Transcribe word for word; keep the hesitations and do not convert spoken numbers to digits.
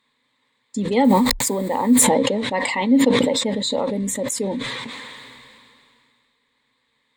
Die Wehrmacht, so in der Anzeige, war keine verbrecherische Organisation.